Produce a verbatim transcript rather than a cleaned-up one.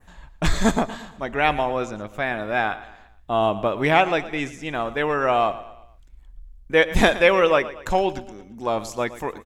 My grandma wasn't a fan of that. Uh, but we had like these, you know, they were uh, they they were like cold gloves, like for